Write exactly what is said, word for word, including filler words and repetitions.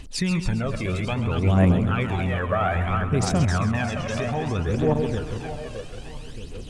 Seeing Pinocchio's bundle lying idly nearby, they somehow managed to hold it.